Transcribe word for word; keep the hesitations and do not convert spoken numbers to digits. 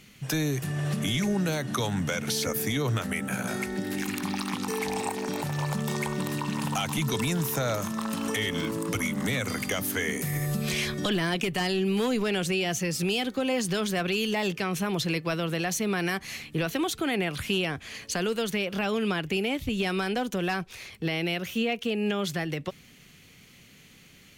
Y una conversación amena. Aquí comienza el primer café. Hola, ¿qué tal? Muy buenos días. Es miércoles dos de abril, alcanzamos el ecuador de la semana y lo hacemos con energía. Saludos de Raúl Martínez y Amanda Ortolá. La energía que nos da el deporte.